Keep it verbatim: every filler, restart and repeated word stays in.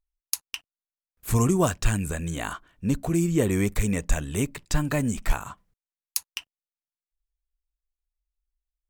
Bũrũri wa Tanzania nĩ kũrĩ iria rĩũĩkaine ta Lake Tanganyika.